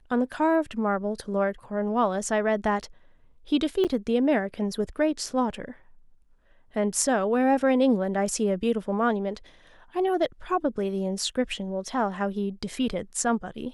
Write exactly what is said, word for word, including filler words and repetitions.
On the carved marble to Lord Cornwallis I read that he defeated the Americans with great slaughter. And so, wherever in England I see a beautiful monument, I know that probably the inscription will tell how he defeated somebody.